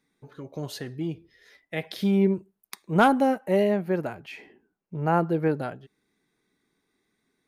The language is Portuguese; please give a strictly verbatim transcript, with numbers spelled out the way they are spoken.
que eu concebi é que nada é verdade. Nada é verdade.